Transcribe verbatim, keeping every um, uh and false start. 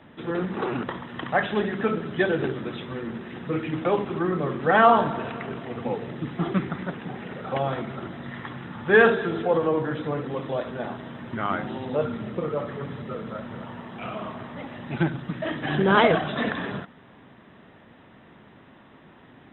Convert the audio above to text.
room. Actually, you couldn't get it into this room, but if you built the room around it, it would hold. Fine. This is what an ogre is going to look like now. Nice. Let's put it up against the background. Nice.